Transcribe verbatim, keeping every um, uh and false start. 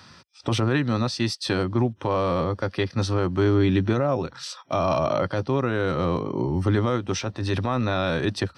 В то же время у нас есть группа, как я их называю, боевые либералы, которые выливают ушаты дерьма на этих